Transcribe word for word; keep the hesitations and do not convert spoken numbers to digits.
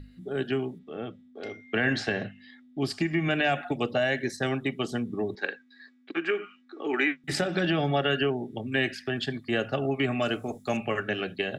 जो ब्रांड्स हैं, उसकी भी मैंने आपको बताया कि सेवेंटी परसेंट ग्रोथ है। तो जो उड़ीसा का जो हमारा जो हमने एक्सपेंशन किया था, वो भी हमारे को कम पड़ने लग गया है।